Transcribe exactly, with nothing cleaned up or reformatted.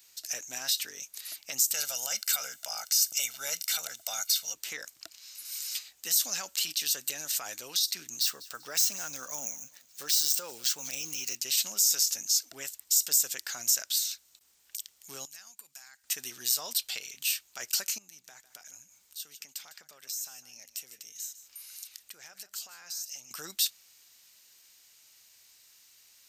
at mastery, instead of a light-colored box, a red-colored box will appear. This will help teachers identify those students who are progressing on their own versus those who may need additional assistance with specific concepts. We'll now go back to the results page by clicking the back button so we can talk about assigning activities. To have the class and groups